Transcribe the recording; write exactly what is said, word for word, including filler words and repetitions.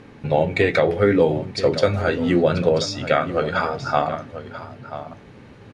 朗嘅舊墟路就真係要搵個時間去行下